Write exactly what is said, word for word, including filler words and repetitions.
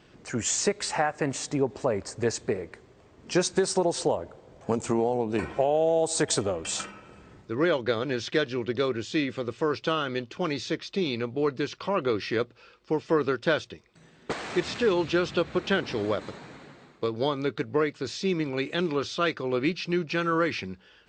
through six half-inch steel plates this big. Just this little slug. Went through all of these? All six of those. The railgun is scheduled to go to sea for the first time in twenty sixteen aboard this cargo ship for further testing. It's still just a potential weapon, but one that could break the seemingly endless cycle of each new generation